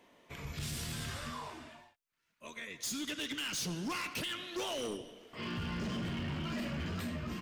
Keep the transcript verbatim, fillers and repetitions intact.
Okay,続けていきます。Rock and roll!